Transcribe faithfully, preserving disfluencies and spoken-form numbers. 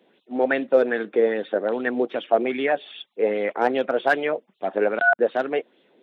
un momento en el que se reúnen muchas familias eh, año tras año para celebrar el desarme